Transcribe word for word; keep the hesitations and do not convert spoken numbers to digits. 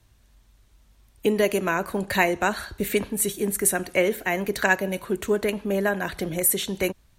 In der Gemarkung Kailbach befinden sich insgesamt elf eingetragene Kulturdenkmäler nach dem hessischen Denkmalpflegegesetz.